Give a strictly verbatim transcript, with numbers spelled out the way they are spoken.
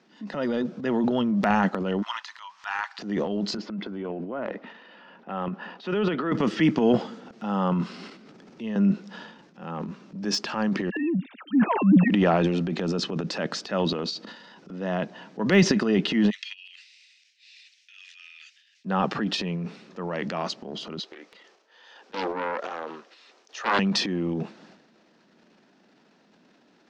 kind of like they, they were going back, or they wanted to go back to the old system, to the old way. Um, so there was a group of people um, in um, this time period, Judaizers, because that's what the text tells us, that were basically accusing not preaching the right gospel, so to speak. They were um, trying to